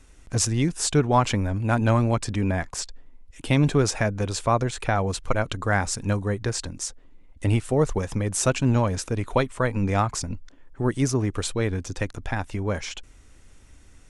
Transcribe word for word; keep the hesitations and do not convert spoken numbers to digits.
As the youth stood watching them, not knowing what to do next, it came into his head that his father's cow was put out to grass at no great distance, and he forthwith made such a noise that he quite frightened the oxen, who were easily persuaded to take the path he wished.